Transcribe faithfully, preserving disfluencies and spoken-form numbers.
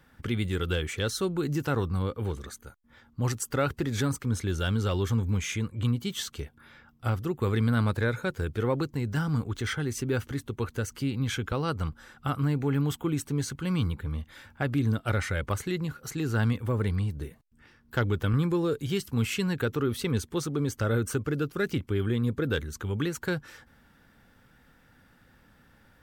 при виде рыдающей особы детородного возраста. Может, страх перед женскими слезами заложен в мужчин генетически? А вдруг во времена матриархата первобытные дамы утешали себя в приступах тоски не шоколадом, а наиболее мускулистыми соплеменниками, обильно орошая последних слезами во время еды? Как бы там ни было, есть мужчины, которые всеми способами стараются предотвратить появление предательского блеска